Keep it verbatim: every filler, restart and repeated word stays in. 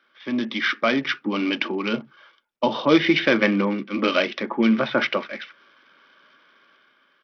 findet die Spaltspurenmethode auch häufig Verwendung im Bereich der Kohlenwasserstoffexploration.